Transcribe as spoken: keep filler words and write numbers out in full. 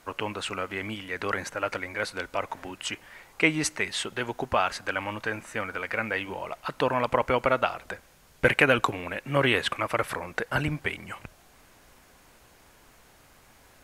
rotonda sulla via Emilia ed ora installata all'ingresso del Parco Bucci, che egli stesso deve occuparsi della manutenzione della grande aiuola attorno alla propria opera d'arte, perché dal comune non riescono a far fronte all'impegno.